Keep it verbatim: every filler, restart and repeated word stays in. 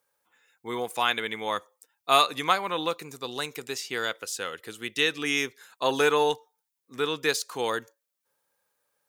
We won't find him anymore. Uh, you might want to look into the link of this here episode, because we did leave a little little Discord